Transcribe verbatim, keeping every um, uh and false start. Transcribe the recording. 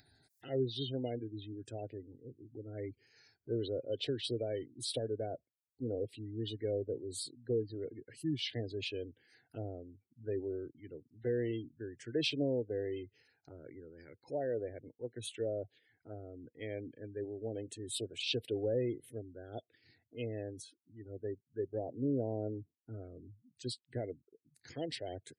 I was just reminded as you were talking, when I, there was a, a church that I started at, you know, a few years ago that was going through a, a huge transition. Um, they were, you know, very, very traditional, very, uh, you know, they had a choir, they had an orchestra, um, and, and they were wanting to sort of shift away from that. And, you know, they, they brought me on, um, just kind of contract